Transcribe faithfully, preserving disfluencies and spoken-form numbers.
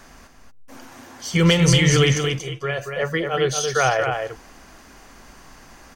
Humans usually take breath every other stride.